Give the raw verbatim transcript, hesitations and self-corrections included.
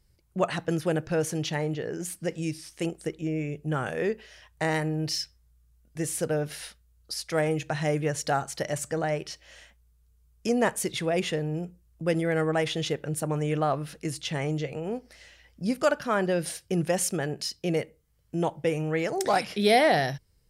what happens when a person changes that you think that you know, and this sort of strange behaviour starts to escalate. In that situation, when you're in a relationship and someone that you love is changing, you've got a kind of investment in it not being real. Like, yeah.